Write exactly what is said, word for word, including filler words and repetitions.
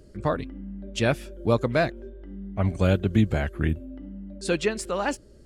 and party. Jeff, welcome back. I'm glad to be back, Reed. So, gents, the last